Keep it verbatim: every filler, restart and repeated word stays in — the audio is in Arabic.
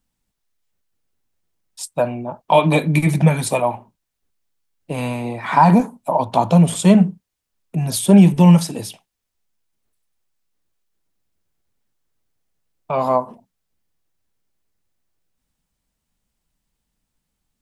استنى، اه ج- جه في دماغي سؤال اهو. إيه حاجه لو قطعتها نصين النصين يفضلوا نفس الاسم. اه.